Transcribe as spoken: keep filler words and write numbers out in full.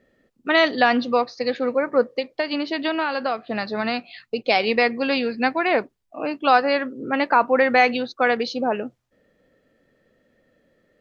মানে lunch box থেকে শুরু করে প্রত্যেকটা জিনিসের জন্য আলাদা অপশন আছে। মানে ওই ক্যারি ব্যাগ গুলো ইউজ না করে ওই ক্লথের মানে কাপড়ের ব্যাগ ইউজ করা বেশি ভালো।